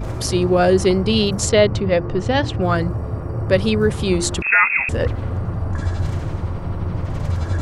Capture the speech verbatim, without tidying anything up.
He was indeed said to have possessed one, but he refused to it.